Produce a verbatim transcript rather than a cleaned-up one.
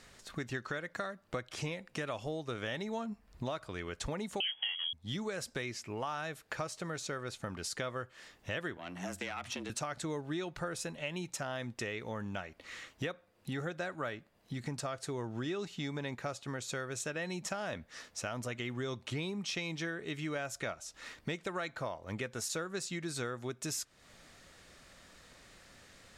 with your credit card, but can't get a hold of anyone? Luckily, with twenty-four U S-based live customer service from Discover, everyone has the option to talk to a real person anytime, day or night. Yep, you heard that right. You can talk to a real human in customer service at any time. Sounds like a real game changer if you ask us. Make the right call and get the service you deserve with Discover.